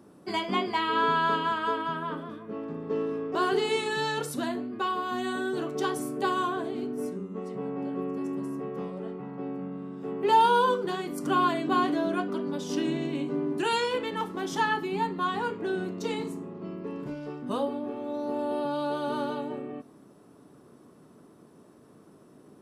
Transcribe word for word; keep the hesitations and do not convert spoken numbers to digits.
La la la. But the years went by and the rock just died. Long nights crying by the record machine, dreaming of my Chevy and my old blue jeans. Oh.